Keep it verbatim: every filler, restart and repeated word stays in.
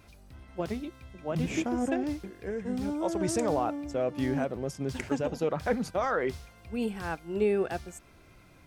What did you? What did you just say? Also, we sing a lot, so if you haven't listened to this first episode, I'm sorry. We have new episodes